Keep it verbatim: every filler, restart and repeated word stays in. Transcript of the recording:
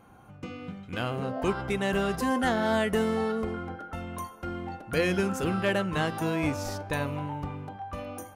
నా పుట్టినరోజు నాడు బెలూన్స్ ఉండడం నాకు ఇష్టం.